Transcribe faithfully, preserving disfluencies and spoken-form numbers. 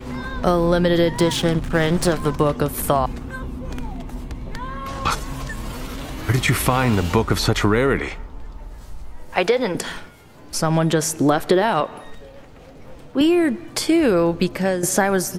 A limited edition print of the Book of Thought. Where did you find the book of such rarity? I didn't. Someone just left it out. Weird, too, because I was